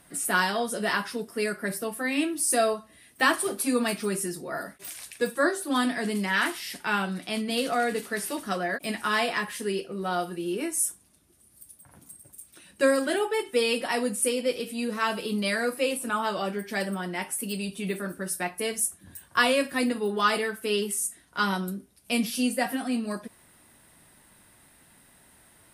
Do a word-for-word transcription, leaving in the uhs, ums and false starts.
styles of the actual clear crystal frame. So that's what two of my choices were. The first one are the Nash, um, and they are the crystal color, and I actually love these. They're a little bit big. I would say that if you have a narrow face, and I'll have Audra try them on next to give you two different perspectives. I have kind of a wider face, um, and she's definitely more